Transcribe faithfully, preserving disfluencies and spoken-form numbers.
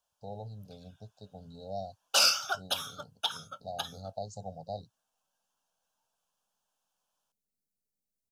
todos los ingredientes que conlleva eh, eh, la bandeja paisa como tal.